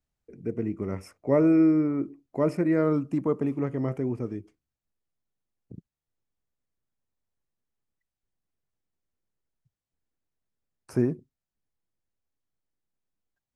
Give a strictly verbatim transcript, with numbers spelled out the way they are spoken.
de películas. ¿Cuál, cuál sería el tipo de películas que más te gusta a ti? Sí.